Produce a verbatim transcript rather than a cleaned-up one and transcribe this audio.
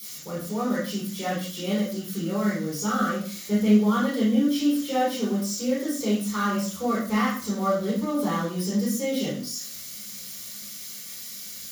When former Chief Judge Janet DeFiore resigned, that they wanted a new Chief Judge who would steer the state's highest court back to more liberal values and decisions.